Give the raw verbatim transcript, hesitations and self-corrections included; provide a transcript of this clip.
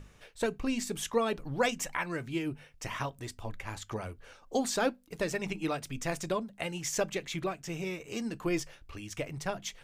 So please subscribe, rate and review to help this podcast grow. Also, if there's anything you'd like to be tested on, any subjects you'd like to hear in the quiz, please get in touch.